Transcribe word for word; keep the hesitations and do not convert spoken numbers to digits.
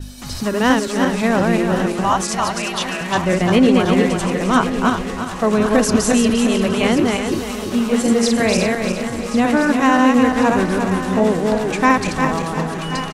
The master and Harold would have lost his wager had there been anyone who could take him up. For when Christmas Eve came again, he was in his grave, never having recovered from the cold, tragic